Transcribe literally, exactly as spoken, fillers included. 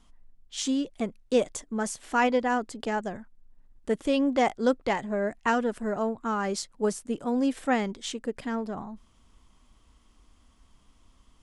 She and it must fight it out together. The thing that looked at her out of her own eyes was the only friend she could count on.